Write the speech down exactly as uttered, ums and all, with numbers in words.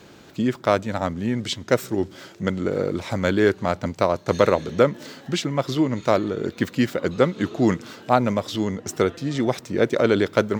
كيف قاعدين عاملين باش نكثروا من الحملات معناتها نتاع التبرع بالدم باش المخزون نتاع كيف كيف الدم يكون عندنا مخزون استراتيجي واحتياطي على اللي قدر